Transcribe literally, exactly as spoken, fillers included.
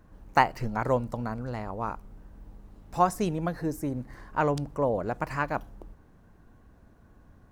แตะถึงอารมณ์ตรงนั้นแล้วอะเพราะซีนนี้มันคือซีนอารมณ์โกรธและปะทะกับ